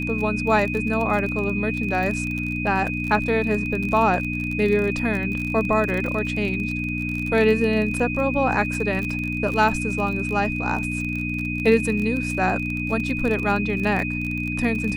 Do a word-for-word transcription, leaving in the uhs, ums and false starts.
of one's wife is no article of merchandise that, after it has been bought, may be returned, or bartered, or changed, for it is an inseparable accident that lasts as long as life lasts. It is a noose that, once you put it round your neck, it turns into